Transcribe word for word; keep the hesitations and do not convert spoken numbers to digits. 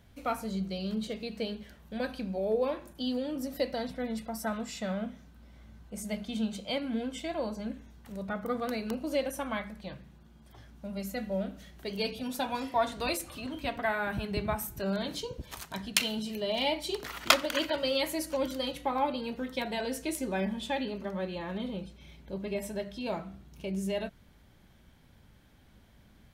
Pasta de dente, aqui tem uma que boa e um desinfetante pra gente passar no chão. Esse daqui, gente, é muito cheiroso, hein? Vou estar provando aí, nunca usei dessa marca aqui, ó. Vamos ver se é bom. Peguei aqui um sabão em pó de dois quilos, que é pra render bastante. Aqui tem Gillette. E eu peguei também essa escova de dente pra Laurinha, porque a dela eu esqueci lá em rancharia, pra variar, né, gente? Então eu peguei essa daqui, ó, que é de zero a